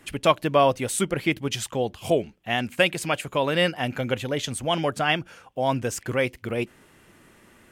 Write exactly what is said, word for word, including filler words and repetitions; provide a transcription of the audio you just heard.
which we talked about your super hit, which is called Home. And thank you so much for calling in, and congratulations one more time on this great, great